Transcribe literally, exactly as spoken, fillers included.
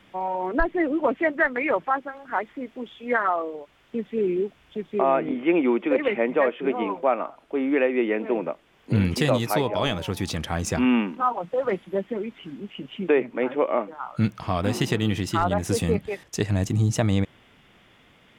哦，那是如果现在没有发生，还是不需要就是就是啊，已经有这个前兆是个隐患了，会越来越严重的。嗯，建议你做保养的时候去检查一下。嗯，那我 service 的时候一起一起去。对，没错啊。嗯，好的，谢谢林女士，谢谢您的咨询。接下来接听下面一位。